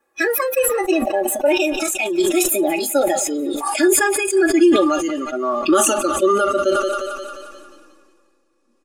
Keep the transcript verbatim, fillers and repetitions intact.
炭酸水素混ぜるんだろうね。そこら辺確かに理科室にありそうだし。炭酸水素ナトリウムを混ぜるのかな。まさかこんな形だった。